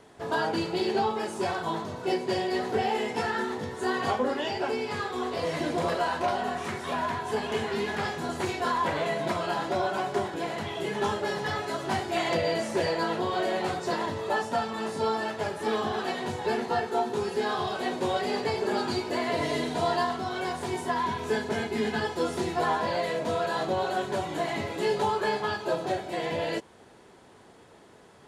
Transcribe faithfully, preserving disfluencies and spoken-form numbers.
Ma dimmi dove siamo, che te ne frega. Sarà che vediamo e il tuo lavoro ci sta. Se vivi così va e non lavora con me, il mondo è meglio perché se l'amore non c'è, basta una sola canzone per far confusione fuori e dentro di te. Vola vola si sa, sempre più in alto si va e vola vola con me, il mondo è matto perché